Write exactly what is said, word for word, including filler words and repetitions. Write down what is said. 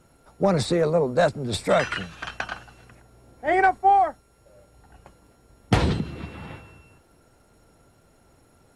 Want to see a little death and destruction. Hanging up four.